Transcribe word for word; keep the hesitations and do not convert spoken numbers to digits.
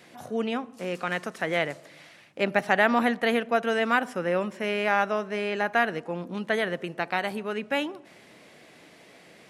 junio eh, con estos talleres. Empezaremos el tres y el cuatro de marzo de once a dos de la tarde con un taller de pintacaras y body paint.